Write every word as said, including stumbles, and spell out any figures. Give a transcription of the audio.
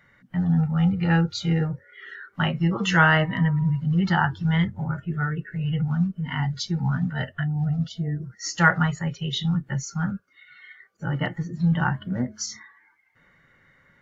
And then I'm going to go to my Google Drive, and I'm going to make a new document, or if you've already created one, you can add to one, but I'm going to start my citation with this one. So I got this as a new document.